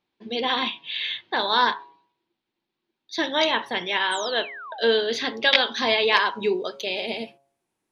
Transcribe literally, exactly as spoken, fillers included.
ไม่ได้ แต่ว่า ฉันก็อยากสัญญาว่าแบบ เออ ฉันกำลังพยายามอยู่อะแก